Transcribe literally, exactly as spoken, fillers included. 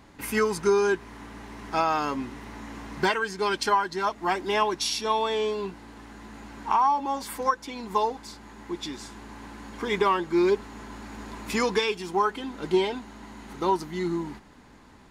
Feels good. Um, battery's going to charge up. Right now it's showing almost fourteen volts, which is pretty darn good. Fuel gauge is working again. For those of you who